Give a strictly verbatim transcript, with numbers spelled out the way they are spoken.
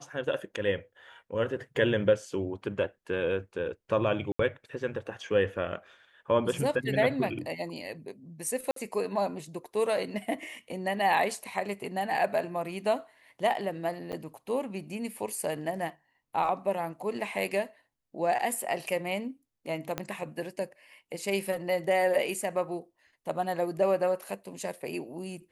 هنبدأ في الكلام، وانت تتكلم بس وتبدأ ت- ت- تطلع اللي جواك، بتحس ان انت ارتحت شوية، فهو مش بالظبط، مستني منك لعلمك كل. يعني ب- بصفتي كو- ما- مش دكتورة ان ان انا عشت حالة ان انا ابقى المريضة. لا، لما الدكتور بيديني فرصة ان انا اعبر عن كل حاجة واسأل كمان، يعني طب انت حضرتك شايفة ان ده ايه سببه؟ طب انا لو الدواء دوت خدته مش عارفة ايه،